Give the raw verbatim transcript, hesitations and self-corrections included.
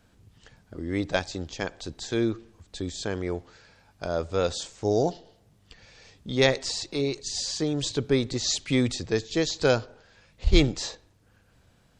We read that in chapter two of Second Samuel, uh, verse four. Yet it seems to be disputed. There's just a hint